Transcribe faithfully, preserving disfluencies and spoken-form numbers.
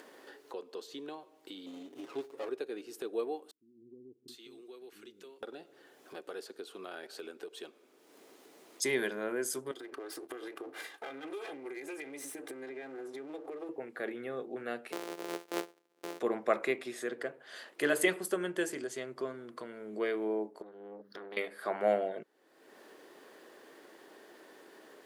con tocino y, y ahorita que dijiste huevo, sí, un huevo frito, carne, me parece que es una excelente opción. Sí, verdad, es súper rico, es súper rico. Hablando de hamburguesas, ya me hiciste tener ganas. Yo me acuerdo con cariño una que por un parque aquí cerca, que la hacían justamente así, la hacían con, con huevo, con también jamón.